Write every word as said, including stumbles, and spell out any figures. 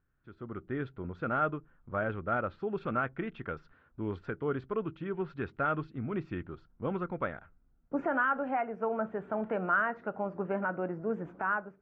Sobre o texto no Senado, vai ajudar a solucionar críticas dos setores produtivos de estados e municípios. Vamos acompanhar. O Senado realizou uma sessão temática com os governadores dos estados